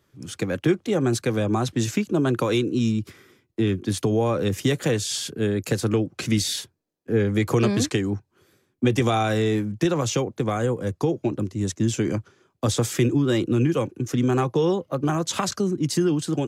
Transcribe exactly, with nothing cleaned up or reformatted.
skal være dygtig, og man skal være meget specifik, når man går ind i øh, det store øh, fjerkræskatalog-quiz øh, ved kun at mm. beskrive. Men det, var, øh, det, der var sjovt, det var jo at gå rundt om de her skidesøer, og så finde ud af noget nyt om dem. Fordi man har jo gået, og man har jo trasket i tid og utid rundt